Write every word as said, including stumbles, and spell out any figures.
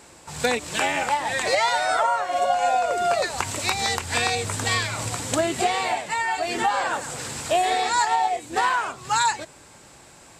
Think now. Yeah. Yeah. It is now. We can. We must. It is now.